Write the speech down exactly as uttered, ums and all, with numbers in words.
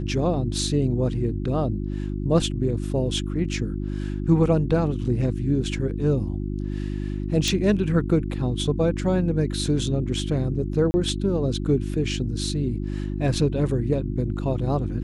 John, seeing what he had done, must be a false creature, who would undoubtedly have used her ill. And she ended her good counsel by trying to make Susan understand that there were still as good fish in the sea as had ever yet been caught out of it.